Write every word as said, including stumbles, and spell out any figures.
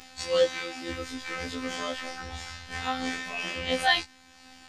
So I do see this experience of depression. Um, it's like